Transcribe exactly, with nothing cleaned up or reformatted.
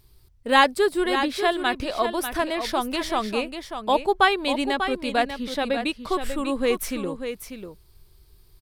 রাজ্য জুড়ে বিশাল মাঠে অবস্থানের সঙ্গে সঙ্গে অকুপাই মেরিনা প্রতিবাদ হিসাবে বিক্ষোভ শুরু হয়েছিল।